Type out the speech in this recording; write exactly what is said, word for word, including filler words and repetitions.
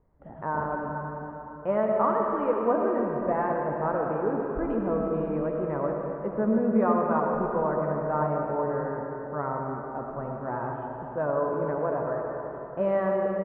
Um, and honestly, it wasn't as bad as I thought it would be. It was pretty hokey. Like, you know, it's it's a movie all about people are going to die in order from a plane crash. So, you know, whatever. And